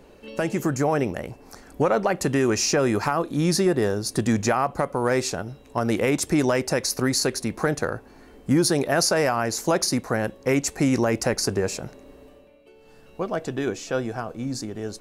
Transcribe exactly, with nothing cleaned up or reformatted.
Thank you for joining me. What I'd like to do is show you how easy it is to do job preparation on the H P Latex three sixty printer using S A I's FlexiPrint H P Latex Edition. What I'd like to do is show you how easy it is